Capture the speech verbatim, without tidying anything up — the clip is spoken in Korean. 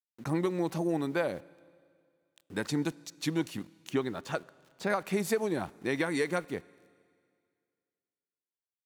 강변북로 타고 오는데 내가 지금도 지금도 기, 기억이 나. 차, 차가 케이 세븐이야. 얘기하, 얘기할게.